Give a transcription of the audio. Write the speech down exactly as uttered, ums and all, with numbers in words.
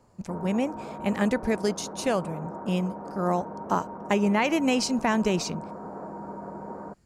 for women and underprivileged children in Girl Up, a United Nations foundation.